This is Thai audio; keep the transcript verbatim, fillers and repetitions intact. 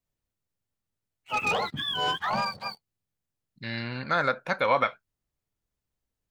อืมไม่แล้วถ้าเกิดว่าแบบ